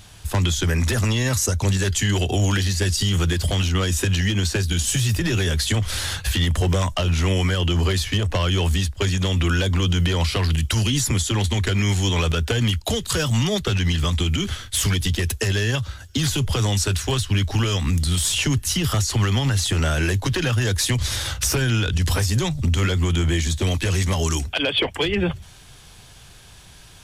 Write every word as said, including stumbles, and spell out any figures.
Fin de semaine dernière, sa candidature aux législatives des trente juin et sept juillet ne cesse de susciter des réactions. Philippe Robin, adjoint au maire de Bressuire, par ailleurs vice-président de l'Agglo de B en charge du tourisme, se lance donc à nouveau dans la bataille, mais contrairement à deux mille vingt-deux, sous l'étiquette L R, il se présente cette fois sous les couleurs de Ciotti Rassemblement National. Écoutez la réaction, celle du président de l'Agglo de B, justement Pierre-Yves Marolleau. La surprise